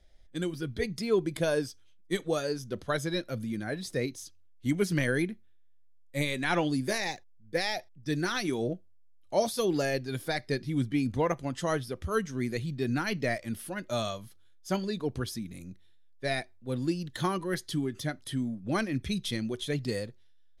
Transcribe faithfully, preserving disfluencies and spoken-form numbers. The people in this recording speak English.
And it was a big deal because it was the president of the United States. He was married. And not only that, that denial also led to the fact that he was being brought up on charges of perjury, that he denied that in front of some legal proceeding that would lead Congress to attempt to, one, impeach him, which they did,